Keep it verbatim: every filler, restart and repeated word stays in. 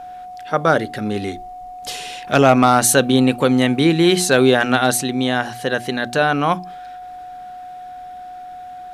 Habari kamili. Alama sabini kwa mia mbili sawia na asilimia thelathini na tano